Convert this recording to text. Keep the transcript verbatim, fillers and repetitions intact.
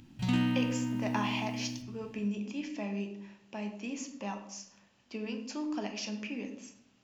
Eggs that are hatched will be neatly ferried by these belts during two collection periods.